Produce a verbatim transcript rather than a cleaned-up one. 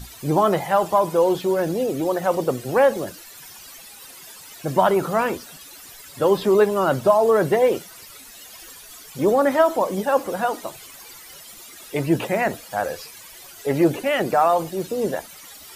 You want to help out those who are in need. You want to help out the brethren, the body of Christ, those who are living on a dollar a day. You want to help you help help them. If you can, that is. If you can, God obviously sees that.